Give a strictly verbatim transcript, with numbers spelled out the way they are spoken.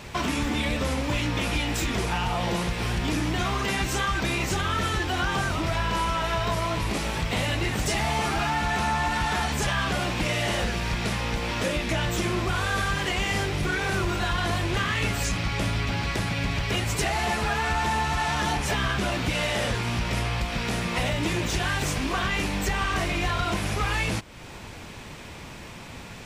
You hear the wind begin to howl. You know there's zombies on the ground. And it's terror time again. They've got you running through the night. It's terror time again. And you just might die of fright.